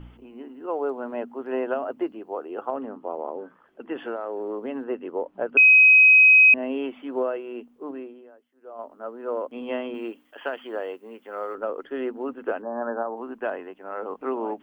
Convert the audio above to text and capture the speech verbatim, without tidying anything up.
ဒီရွေးဝဲဝင်မဲ့ကိုယ်စားလှယ်လောင်းအစ်စ်တွေပေါ့လေအဟောင်းနေမပါပါဘူးအစ်စ်ဆိုတာဟိုမင်းအစ်စ်တွေပေါ့အဲငန်းရေးစီးပွားရေးဥပဒေရေးရှုထောင့်နောက်ပြီးတော့ငញ្ញမ်းရေးအစရှိတာတွေဒီနေ့ကျွန်တော်တို့တော့အထွေထွေဘုဒ္ဓတာနိုင်ငံတကာဘုဒ္ဓတာတွေလည်းကျွန်တော်တို့